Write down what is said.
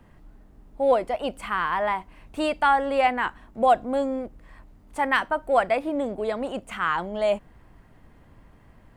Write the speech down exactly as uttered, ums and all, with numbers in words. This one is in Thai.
โหยจะอิจฉาอะไรทีตอนเรียนอ่ะบทมึงชนะประกวดได้ที่หนึ่งกูยังไม่อิจฉามึงเลย